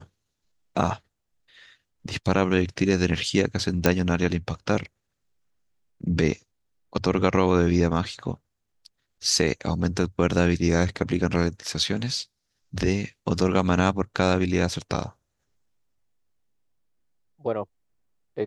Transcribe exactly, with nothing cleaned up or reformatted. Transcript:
A. Dispara proyectiles de energía que hacen daño en área al impactar. B. Otorga robo de vida mágico. C. Aumenta el poder de habilidades que aplican ralentizaciones. D. Otorga maná por cada habilidad acertada. Bueno, eh,